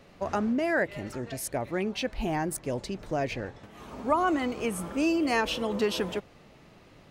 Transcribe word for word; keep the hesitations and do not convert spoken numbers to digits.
Americans are discovering Japan's guilty pleasure. Ramen is the national dish of Japan.